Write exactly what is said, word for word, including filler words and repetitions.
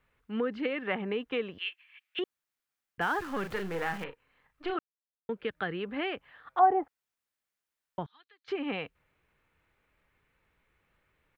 मुझे रहने के लिए एक शानदार होटल मिला है जो के करीब है और बहुत अच्छे हैं।